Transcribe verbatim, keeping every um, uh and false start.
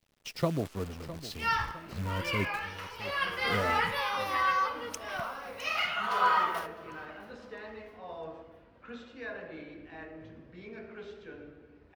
It's trouble for the movie scene. You know, it's like, yeah. Understanding of Christianity and being a Christian